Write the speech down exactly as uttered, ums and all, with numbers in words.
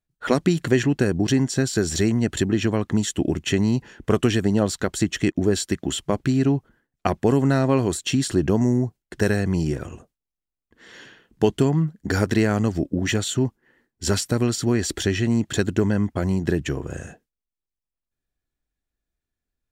Chlapík ve žluté buřince se zřejmě přibližoval k místu určení, protože vyňal z kapsičky U V styku z papíru a porovnával ho s čísly domů, které míjel. Potom k Hadriánovu úžasu zastavil svoje spřežení před domem paní Dredgeové.